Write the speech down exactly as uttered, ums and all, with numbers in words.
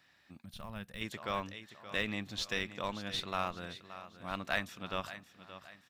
met z'n allen het eten kan. De een neemt een steak, de andere een salade. Maar aan het eind van de dag